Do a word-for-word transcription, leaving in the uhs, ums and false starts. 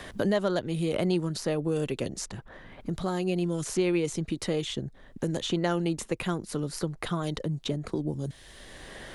but never let me hear anyone say a word against her, implying any more serious imputation than that she now needs the counsel of some kind and gentle woman.